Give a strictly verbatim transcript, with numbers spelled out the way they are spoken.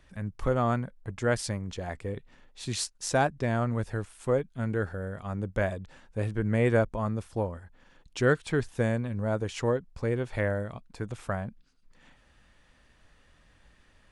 and put on a dressing jacket, she sat down with her foot under her on the bed that had been made up on the floor, jerked her thin and rather short plait of hair to the front,